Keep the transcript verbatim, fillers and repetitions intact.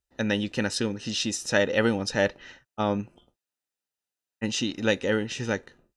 and then you can assume he, she's inside everyone's head. Um, and she like every she's like,